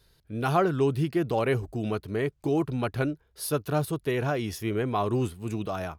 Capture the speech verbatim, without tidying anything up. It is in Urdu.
نہڑ لودھی کے دور حکومت میں کوٹ مٹھن سترہ سو تیرہ عیسوی میں معروض وجود آیا۔